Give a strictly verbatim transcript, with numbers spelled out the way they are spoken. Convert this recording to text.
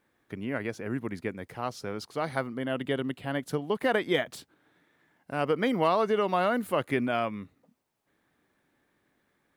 year. I guess everybody's getting their car serviced because I haven't been able to get a mechanic to look at it yet. Uh, but meanwhile, I did all my own fucking um,